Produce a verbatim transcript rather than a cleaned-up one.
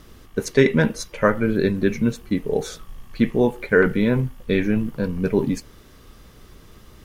The statements targeted indigenous peoples, people of Caribbean, Asian, and Middle East.